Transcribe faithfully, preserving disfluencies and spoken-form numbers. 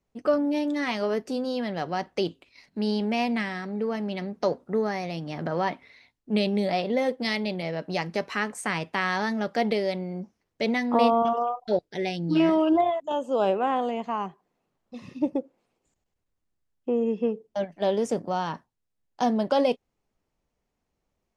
ก็ง่ายๆก็ว่าที่นี่มันแบบว่าติดมีแม่น้ำด้วยมีน้ำตกด้วยอะไรเงี้ยแบบว่าเหนื่อยๆเลิกงานเหนื่อยๆแบบอยากจะพักสายตาบ้างแล้วก็เดินไปนั่งอ๋เล่นน้ำอตกอะไรเงี้ยวิวน่าจะสวยมากเลยค่ะอืมเราเรารู้สึกว่าเออมันก็เลย